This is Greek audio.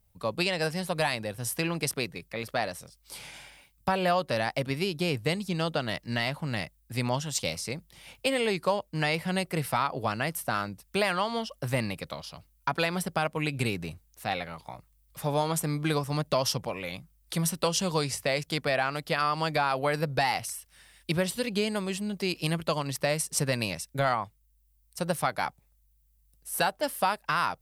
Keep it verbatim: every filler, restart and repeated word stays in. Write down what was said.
Πήγαινε κατευθείαν στο Grindr, θα στείλουν και σπίτι. Καλησπέρα σας. Παλαιότερα, επειδή οι γκέι δεν γινόταν να έχουν δημόσια σχέση, είναι λογικό να είχαν κρυφά one night stand. Πλέον όμως δεν είναι και τόσο. Απλά είμαστε πάρα πολύ greedy, θα έλεγα εγώ. Φοβόμαστε μην πληγωθούμε τόσο πολύ και είμαστε τόσο εγωιστές και υπεράνω και oh my god, we're the best. Οι περισσότεροι γκέι νομίζουν ότι είναι πρωταγωνιστές σε ταινίες. Girl, shut the fuck up. Shut the fuck up.